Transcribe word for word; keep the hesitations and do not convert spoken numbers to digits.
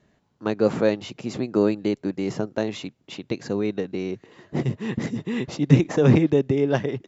my girlfriend she keeps me going day to day sometimes she she takes away the day she takes away the daylight